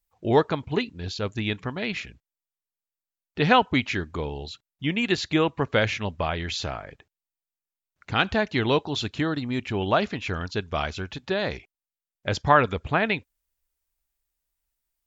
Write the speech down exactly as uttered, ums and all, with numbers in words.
or completeness of the information. To help reach your goals, you need a skilled professional by your side. Contact your local Security Mutual life insurance advisor today. As part of the planning